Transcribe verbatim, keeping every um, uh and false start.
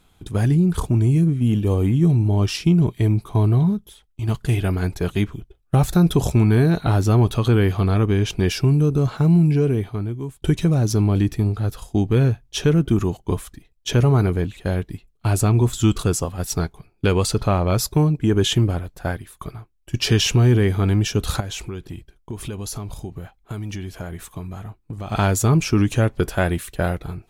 ولی این خونه ویلایی و ماشین و امکانات اینا غیر منطقی بود. رفتن تو خونه، اعظم اتاق ریحانه رو بهش نشون داد و همونجا ریحانه گفت تو که وضع مالیت اینقدر خوبه چرا دروغ گفتی؟ چرا منو ول کردی؟ اعظم گفت زود قضاوت نکن، لباستو عوض کن، بیا بشین برات تعریف کنم. تو چشمای ریحانه میشد خشم رو دید. گفت لباسم خوبه، همینجوری تعریف کن برام. و اعظم شروع کرد به تعریف کردن.